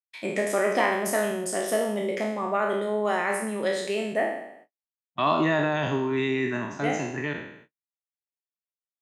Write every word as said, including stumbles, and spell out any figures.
أنت اتفرّجت على مثلًا مسلسلهم اللي كان مع بعض اللي هو عزمي وأشجان ده؟ آه، يا لهوي! ده ده المسلسل ده جامد.